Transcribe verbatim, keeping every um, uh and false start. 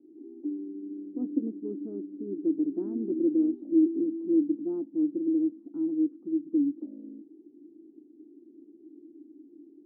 Poštovni slušalci, dobar dan, dobrodošli u Klub dva, pozdravlja vas Ana Vučković-Benčić.